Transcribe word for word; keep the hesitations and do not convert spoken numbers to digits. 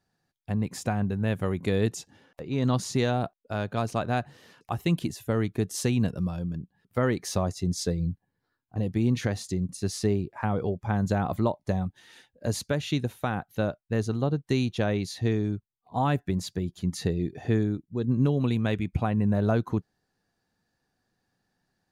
and Nick Standen, they're very good. Ian Ossia, uh, guys like that. I think it's a very good scene at the moment. Very exciting scene. And it'd be interesting to see how it all pans out of lockdown, especially the fact that there's a lot of D Js who I've been speaking to who would normally maybe playing in their local